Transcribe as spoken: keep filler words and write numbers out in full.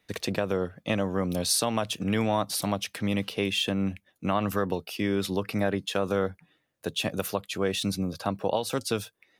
together in a room. There's so much nuance, so much communication, nonverbal cues, looking at each other, the ch- the fluctuations in the tempo, all sorts of